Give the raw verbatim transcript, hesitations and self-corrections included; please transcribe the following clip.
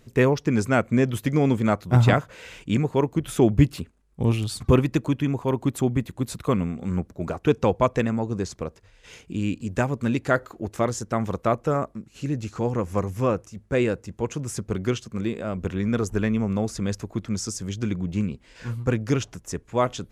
Те още не знаят, не е достигнала новината до ага. тях и има хора, които са убити. Ужас. Първите, които има хора, които са убити, които са такова, но, но когато е тълпа, те не могат да я спрат. И, и дават, нали, как отваря се там вратата, хиляди хора върват и пеят и почват да се прегръщат. Нали. Берлин е разделен, има много семейства, които не са се виждали години. Mm-hmm. Прегръщат се, плачат.